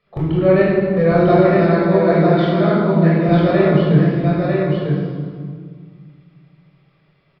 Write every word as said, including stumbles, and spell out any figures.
Kulturaren eraldaketarako gaitasuna kontinentaren ustez.